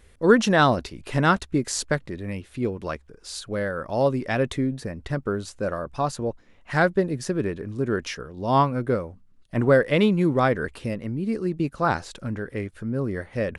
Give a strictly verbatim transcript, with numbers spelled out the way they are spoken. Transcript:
Originality cannot be expected in a field like this, where all the attitudes and tempers that are possible have been exhibited in literature long ago, and where any new writer can immediately be classed under a familiar head.